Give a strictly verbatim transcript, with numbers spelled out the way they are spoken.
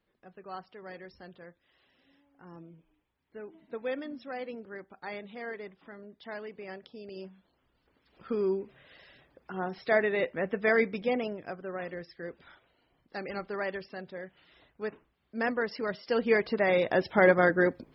of the Gloucester Writers Center. Um, the, the women's writing group I inherited from Charlie Bianchini, who uh, started it at the very beginning of the writers group, I mean of the Writers Center, with members who are still here today as part of our group.